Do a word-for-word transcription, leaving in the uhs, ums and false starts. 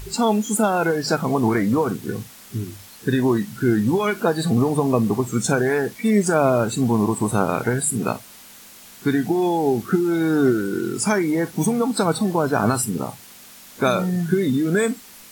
처음 수사를 시작한 건 올해 이월이고요. 음. 그리고 그 유월까지 정종성 감독을 두 차례 피의자 신분으로 조사를 했습니다. 그리고 그 사이에 구속영장을 청구하지 않았습니다. 그러니까 음. 그 이유는